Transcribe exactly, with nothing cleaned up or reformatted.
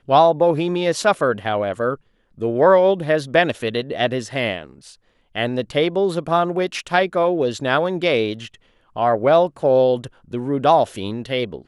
While Bohemia suffered, however, the world has benefited at his hands, and the tables upon which Tycho was now engaged are well called the Rudolphine tables.